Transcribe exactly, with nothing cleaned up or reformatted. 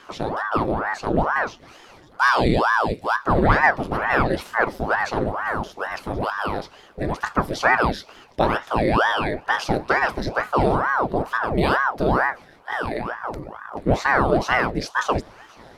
Saludos, saludos. Ay, ay, programa pues para el esfuerzo, saludos, saludos de nuestros profesores para que pasen toda esta situación, confinamiento, no sé, no sé, disparos.